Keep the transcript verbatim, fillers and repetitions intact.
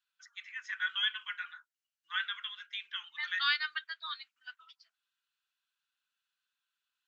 কি ঠিক আছে না নয় নাম্বারটা না নয় নাম্বারটার মধ্যে তিনটা অঙ্ক তাহলে নয় নাম্বারটা তো অনেকগুলো কোশ্চেন